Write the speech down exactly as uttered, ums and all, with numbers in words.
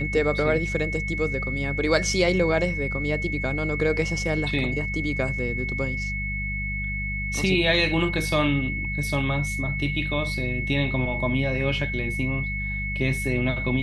Gente va a probar Sí. diferentes tipos de comida, pero igual sí hay lugares de comida típica, ¿no? No creo que esas sean las Sí. comidas típicas de, de tu país. ¿O sí? Sí, hay algunos que son, que son más, más típicos, eh, tienen como comida de olla que le decimos, que es eh, una comida